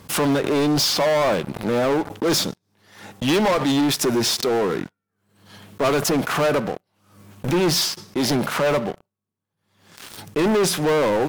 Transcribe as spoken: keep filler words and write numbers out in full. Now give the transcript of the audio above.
from the inside. Now, listen, you might be used to this story, but it's incredible. This is incredible. In this world,